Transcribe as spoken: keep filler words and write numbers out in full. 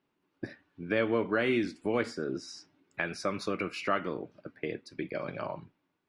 There were raised voices, and some sort of struggle appeared to be going on.